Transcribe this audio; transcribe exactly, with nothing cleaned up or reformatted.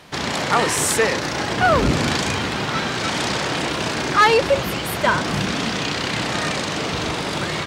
I was sick. Oh. I even see stuff.